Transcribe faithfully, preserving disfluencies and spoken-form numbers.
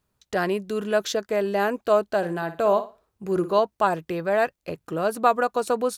इश्टांनी दुर्लक्ष केल्ल्यान तो तरणाटो भुरगो पार्टेवेळार एकलोच बाबडो कसो बसलो.